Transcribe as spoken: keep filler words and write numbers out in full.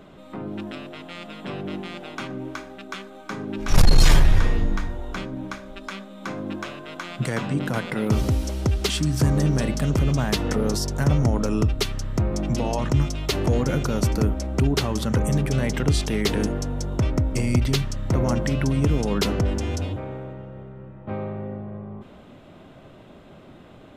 Gabby Carter. She is an American film actress and model. Born four August two thousand in United States. Age twenty-two year old.